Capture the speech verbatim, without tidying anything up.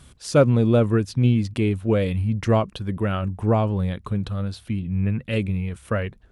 Suddenly Leverett's knees gave way, and he dropped to the ground, groveling at Quintana's feet in an agony of fright.